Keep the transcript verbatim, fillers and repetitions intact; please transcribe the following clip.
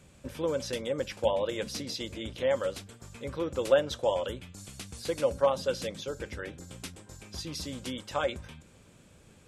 Influencing image quality of C C D cameras include the lens quality, signal processing circuitry, C C D type,